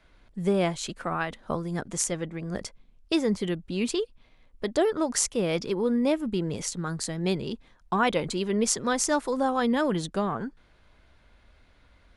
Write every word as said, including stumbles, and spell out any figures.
"There," she cried, holding up the severed ringlet. "Isn't it a beauty? But don't look scared, it will never be missed among so many. I don't even miss it myself, although I know it is gone."